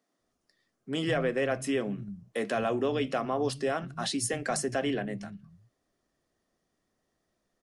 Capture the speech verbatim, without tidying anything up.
Mila bederatziehun eta laurogeita hamabostean hasi zen kazetari lanetan.